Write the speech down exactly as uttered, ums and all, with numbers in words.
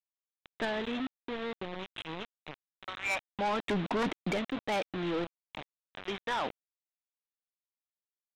Sterling more to good than to bad news as a result.